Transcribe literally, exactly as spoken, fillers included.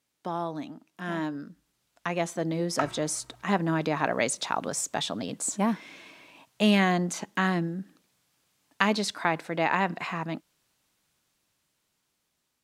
bawling. Um, I guess the news of just, I have no idea how to raise a child with special needs. Yeah. And um, I just cried for days. I haven't